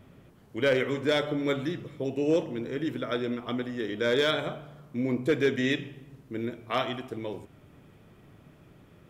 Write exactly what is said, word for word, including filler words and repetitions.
ولا يعود ذاك مولي بحضور من أليف العملية إلى ياءها منتدبين من عائلة الموظف.